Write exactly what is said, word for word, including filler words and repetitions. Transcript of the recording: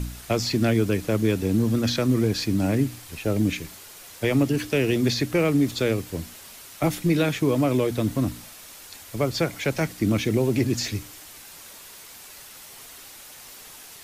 אז סיני עוד הייתה בידינו, ונסענו לסיני, לשארם א-שייח. היה מדריך תיירים וסיפר על מבצע ירקון. אף מילה שהוא אמר לא הייתה נכונה. אבל שתקתי, מה שלא רגיל אצלי.